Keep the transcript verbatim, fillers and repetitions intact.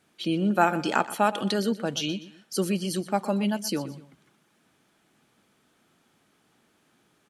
Disziplinen waren die Abfahrt und der Super-G sowie die Super-Kombination.